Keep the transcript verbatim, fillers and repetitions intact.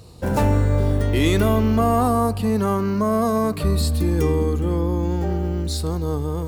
İnanmak, inanmak istiyorum sana.